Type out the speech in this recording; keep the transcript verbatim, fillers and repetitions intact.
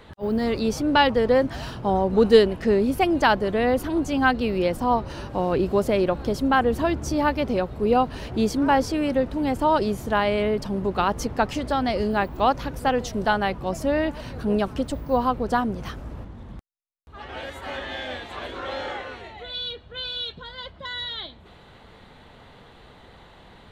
오늘 이 신발들은 어, 모든 그 희생자들을 상징하기 위해서 어, 이곳에 이렇게 신발을 설치하게 되었고요. 이 신발 시위를 통해서 이스라엘 정부가 즉각 휴전에 응할 것, 학살을 중단할 것을 강력히 촉구하고자 합니다.